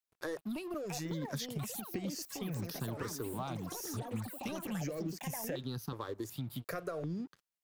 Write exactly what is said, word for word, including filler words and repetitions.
É, lembram de, acho que Space Team que saiu pra celulares? Tem outros jogos que seguem essa vibe, assim, que cada um